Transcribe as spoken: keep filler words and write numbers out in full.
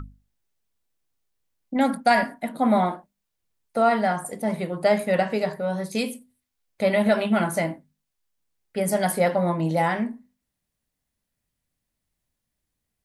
No, total, es como todas las, estas dificultades geográficas que vos decís, que no es lo mismo, no sé, pienso en una ciudad como Milán.